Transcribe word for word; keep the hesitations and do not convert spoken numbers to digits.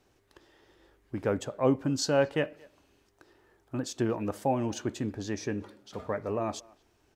We go to open circuit, and let's do it on the final switching position. Let's operate the last